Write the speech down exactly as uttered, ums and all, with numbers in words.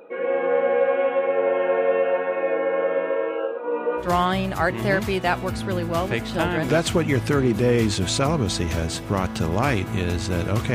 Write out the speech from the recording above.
Drawing, art mm-hmm. therapy, that works really well Takes with children. Time. That's what your thirty days of celibacy has brought to light, is that, okay,